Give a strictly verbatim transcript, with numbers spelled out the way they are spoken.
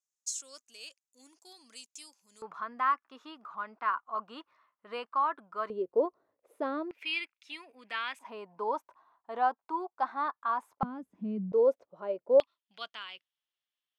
स्रोतले उनको मृत्यु हुनुभन्दा केही घन्टा अघि रेकर्ड गरिएको शाम फिर क्यों उदास है दोस्त र तू कहाँ आसपास है दोस्त भएको बताए।